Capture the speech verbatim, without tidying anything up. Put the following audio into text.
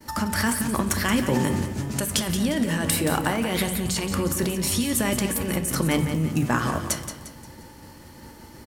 Kontrasten und Reibungen. Das Klavier gehört für Olga Resnitschenko zu den vielseitigsten Instrumenten überhaupt.